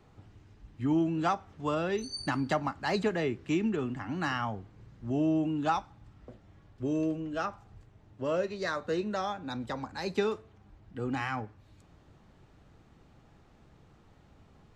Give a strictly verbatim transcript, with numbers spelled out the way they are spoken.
vuông góc với nằm trong mặt đáy trước đi, kiếm đường thẳng nào vuông góc vuông góc với cái giao tuyến đó nằm trong mặt đáy trước, đường nào?